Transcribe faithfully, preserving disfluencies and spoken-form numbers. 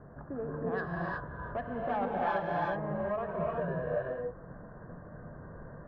Now, what can you tell us about him?